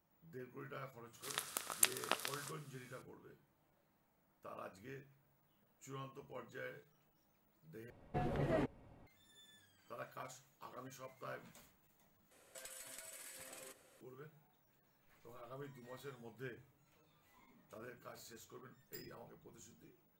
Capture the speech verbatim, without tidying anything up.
দেড় কোটি টাকা খরচ করে যে পল্টন জেরিটা করবে, তার আজকে চূড়ান্ত পর্যায়ে দেখে তারা কাজ আগামী সপ্তাহে করবেন এবং আগামী দু মাসের মধ্যে তাদের কাজ শেষ করবেন, এই আমাকে প্রতিশ্রুতি